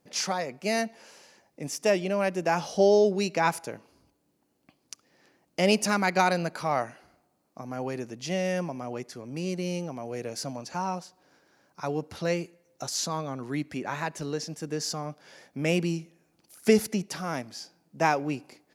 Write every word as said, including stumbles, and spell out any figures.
try again. Instead, you know what I did that whole week after? Anytime I got in the car, on my way to the gym, on my way to a meeting, on my way to someone's house, I would play a song on repeat. I had to listen to this song maybe fifty times that week